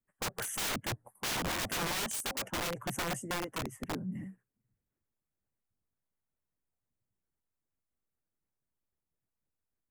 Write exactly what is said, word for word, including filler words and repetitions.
アクセルとか、たわしとかたまにかさ増しで入れたりするよね。